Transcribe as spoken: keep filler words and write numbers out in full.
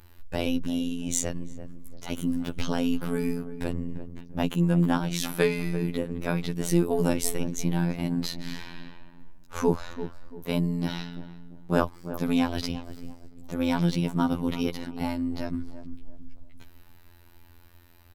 babies and taking them to playgroup and making them nice food and going to the zoo, all those things, you know, and whew, then, well, the reality, the reality of motherhood hit, and um,